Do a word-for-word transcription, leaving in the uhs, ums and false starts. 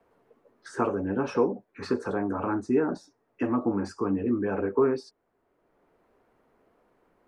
Zer den eraso, ezetzaren garrantziaz, emakumezkoen egin beharrekoez...